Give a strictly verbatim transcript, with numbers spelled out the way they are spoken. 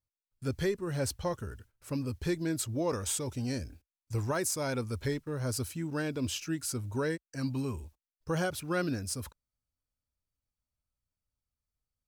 The paper has puckered from the pigment's water soaking in. The right side of the paper has a few random streaks of gray and blue, perhaps remnants of